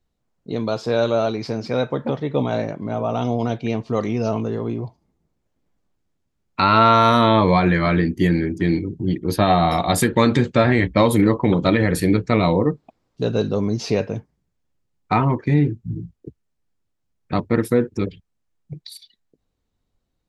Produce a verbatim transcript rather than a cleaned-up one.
Y en base a la licencia de Puerto Rico me, me avalan una aquí en Florida, donde yo vivo. Ah, vale, vale, entiendo, entiendo. Y, o sea, ¿hace cuánto estás en Estados Unidos como tal ejerciendo esta labor? Desde el dos mil siete. Ah, ok, está perfecto.